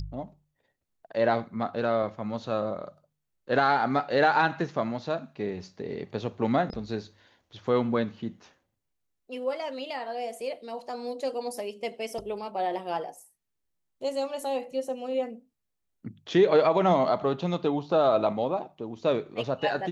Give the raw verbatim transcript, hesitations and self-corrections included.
¿no? Era, ma- era famosa, era, ma- era antes famosa que este Peso Pluma, entonces pues fue un buen hit. Igual a mí, la verdad voy a decir, me gusta mucho cómo se viste Peso Pluma para las galas. Ese hombre sabe vestirse muy bien. Sí, o- ah, bueno, aprovechando, ¿te gusta la moda? ¿Te gusta, Me o sea, te- a encanta. ti